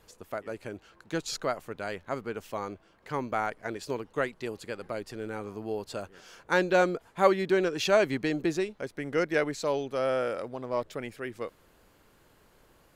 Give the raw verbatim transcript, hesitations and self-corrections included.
It's the fact they can go, just go out for a day, have a bit of fun, come back, and it's not a great deal to get the boat in and out of the water. Yeah. And um, how are you doing at the show? Have you been busy? It's been good, yeah. We sold uh, one of our twenty-three foot